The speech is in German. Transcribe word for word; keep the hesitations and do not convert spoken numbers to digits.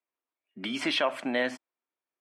Diese schafften es,